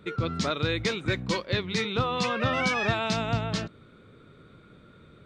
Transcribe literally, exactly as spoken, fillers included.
בדיקות ברגל זה כואב לי לא נורא